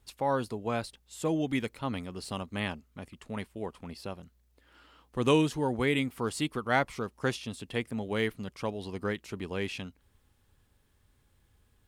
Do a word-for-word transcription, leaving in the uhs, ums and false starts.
As far as the west, so will be the coming of the Son of Man. Matthew twenty-four twenty-seven. For those who are waiting for a secret rapture of Christians to take them away from the troubles of the Great Tribulation,